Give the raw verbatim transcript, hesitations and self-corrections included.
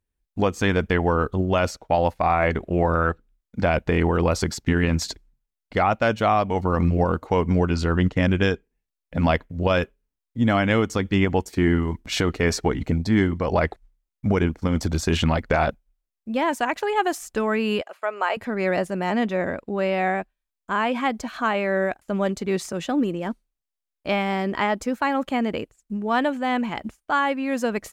let's say that they were less qualified or that they were less experienced, got that job over a more, quote, more deserving candidate? And like what, you know, I know it's like being able to showcase what you can do, but like what influenced a decision like that? Yes, I actually have a story from my career as a manager where I had to hire someone to do social media. And I had two final candidates. One of them had five years of experience